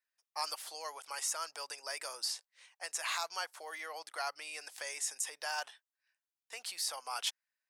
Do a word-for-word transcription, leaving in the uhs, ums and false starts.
on the floor with my son building Legos, and to have my four-year-old grab me in the face and say, "Dad, thank you so much.